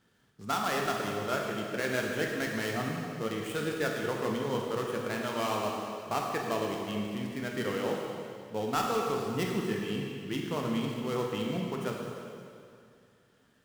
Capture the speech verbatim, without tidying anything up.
Známa jedna príhoda, kedy tréner Jack McMahon, ktorý v šesťdesiatych rokoch minulého storočia trénoval basketbalový tím Cincinnati Royals, bol natoľko znechutený výkonmi svojho tímu počas